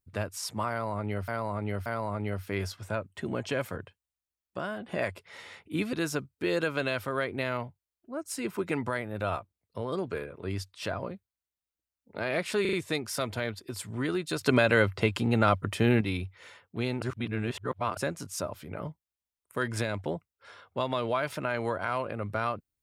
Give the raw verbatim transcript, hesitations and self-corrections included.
that smile on your file on your file on your face without too much effort. But heck, even if it is a bit of an effort right now, let's see if we can brighten it up. A little bit at least, shall we? I actually think sometimes it's really just a matter of taking an opportunity when the presents itself, you know? For example, while my wife and I were out and about